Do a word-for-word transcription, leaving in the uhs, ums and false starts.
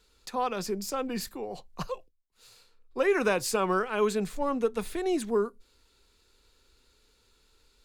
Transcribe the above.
taught us in Sunday school. Later that summer, I was informed that the Finneys were